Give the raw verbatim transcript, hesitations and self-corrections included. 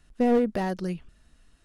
very badly.